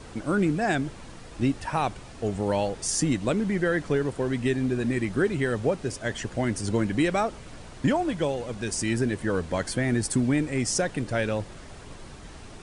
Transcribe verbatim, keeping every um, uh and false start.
and earning them the top overall seed. Let me be very clear before we get into the nitty-gritty here of what this extra points is going to be about. The only goal of this season, if you're a Bucks fan, is to win a second title